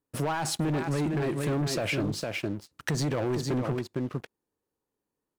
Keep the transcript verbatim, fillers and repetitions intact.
last minute late night film sessions because he'd always been always been prepared.